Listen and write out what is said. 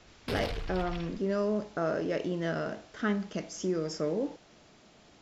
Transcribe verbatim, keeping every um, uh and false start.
like um you know err you're in a time capsule also